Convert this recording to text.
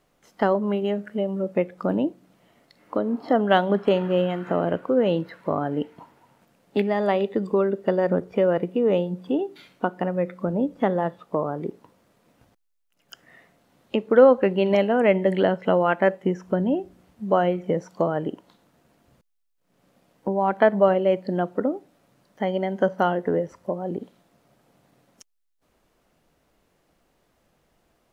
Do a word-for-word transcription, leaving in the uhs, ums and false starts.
Stove medium ఫ్లేమ్లో పెట్టుకొని కొంచెం రంగు చేంజ్ అయ్యేంత వరకు వేయించుకోవాలి. ఇలా లైట్ గోల్డ్ కలర్ వచ్చే వరకు వేయించి పక్కన పెట్టుకొని చల్లార్చుకోవాలి. ఇప్పుడు ఒక గిన్నెలో రెండు గ్లాసుల వాటర్ తీసుకొని బాయిల్ చేసుకోవాలి. వాటర్ బాయిల్ అవుతున్నప్పుడు తగినంత సాల్ట్ వేసుకోవాలి.